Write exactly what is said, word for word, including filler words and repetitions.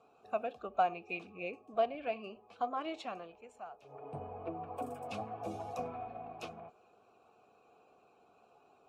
खबर को पाने के लिए बने रहें हमारे चैनल के साथ।